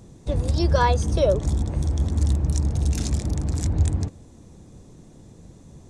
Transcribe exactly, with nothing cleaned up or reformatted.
To you guys too.